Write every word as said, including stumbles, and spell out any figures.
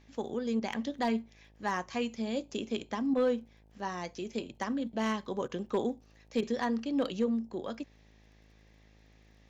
phủ liên đảng trước đây và thay thế chỉ thị tám mươi và chỉ thị tám mươi ba của Bộ trưởng cũ, thì thưa anh, cái nội dung của cái